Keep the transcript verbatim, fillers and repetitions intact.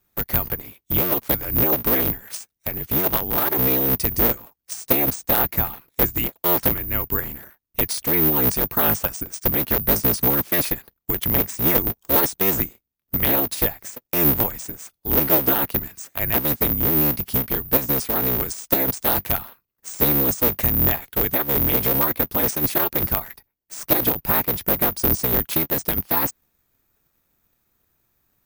For company, you look for the no-brainers. And if you have a lot of mailing to do, Stamps dot com is the ultimate no-brainer. It streamlines your processes to make your business more efficient, which makes you less busy. Mail checks, invoices, legal documents, and everything you need to keep your business running with Stamps dot com. Seamlessly connect with every major marketplace and shopping cart. Schedule package pickups and see your cheapest and fast